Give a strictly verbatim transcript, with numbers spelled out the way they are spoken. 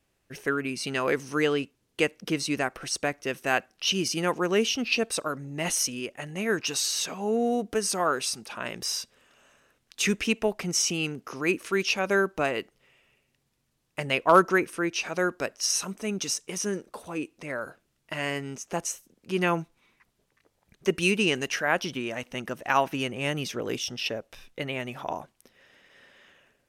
thirties, you know, it really get gives you that perspective that, geez, you know, relationships are messy and they are just so bizarre sometimes. Two people can seem great for each other, but, and they are great for each other, but something just isn't quite there. And that's, you know, the beauty and the tragedy, I think, of Alvy and Annie's relationship in Annie Hall.